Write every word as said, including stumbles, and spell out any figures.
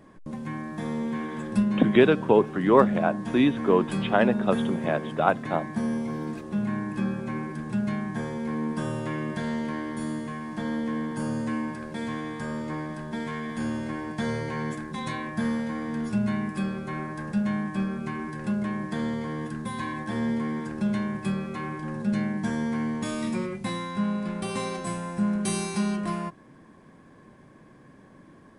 To get a quote for your hat, please go to china custom hats dot com.